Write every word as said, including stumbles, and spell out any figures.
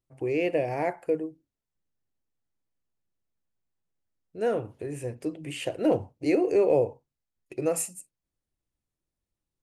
Capoeira, ácaro. Não, pois é, tudo bichado. Não, eu, eu, ó, eu nasci.